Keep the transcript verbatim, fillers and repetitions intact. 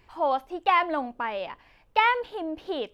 โพสต์ที่แก้มลงไปอ่ะแก้มพิมพ์ผิด